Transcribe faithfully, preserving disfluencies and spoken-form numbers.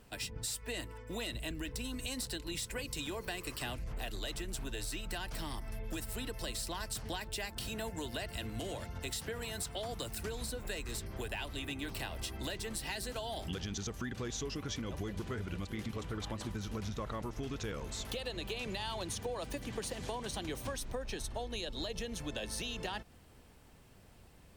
Spin, win, and redeem instantly straight to your bank account at legends with a z dot com. With free-to-play slots, blackjack, keno, roulette, and more, experience all the thrills of Vegas without leaving your couch. Legends has it all. Legends is a free-to-play social casino. Void where prohibited. Must be eighteen plus. Play responsibly. Visit legends dot com for full details. Get in the game now and score a fifty percent bonus on your first purchase only at legends with a z dot com.